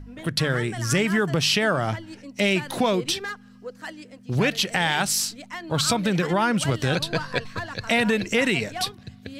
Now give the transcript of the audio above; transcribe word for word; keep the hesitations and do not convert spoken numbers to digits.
Secretary Xavier Becerra a, quote, witch ass, or something that rhymes with it, and an idiot.